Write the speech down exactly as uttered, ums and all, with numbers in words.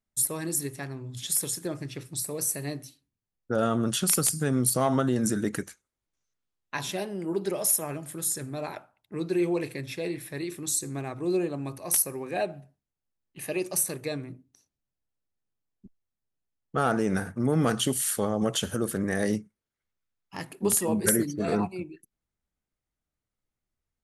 مستواها نزلت يعني. مانشستر سيتي ما كانش في مستواه السنة دي. ده مانشستر سيتي مستواه عمال ينزل ليه كده؟ عشان رودري أثر عليهم في نص الملعب. رودري هو اللي كان شايل الفريق في نص الملعب. رودري لما اتأثر وغاب الفريق اتأثر جامد. ما علينا، المهم هنشوف ماتش حلو في النهائي هك- بص هو بين بإذن باريس الله والانتر. يعني.